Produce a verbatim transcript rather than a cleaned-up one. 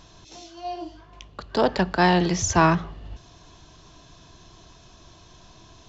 кто такая лиса